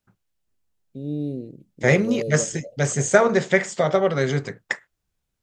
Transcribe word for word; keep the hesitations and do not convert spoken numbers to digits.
امم. فاهمني؟ والله بس لا. بس الساوند افكتس تعتبر دايجيتك.